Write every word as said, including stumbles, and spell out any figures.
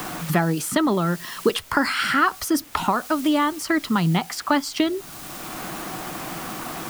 very similar, which perhaps is part of the answer to my next question.